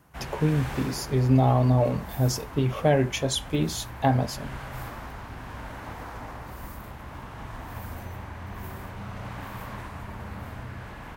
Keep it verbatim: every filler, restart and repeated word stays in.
The queen piece is now known as the fairy chess piece Amazon.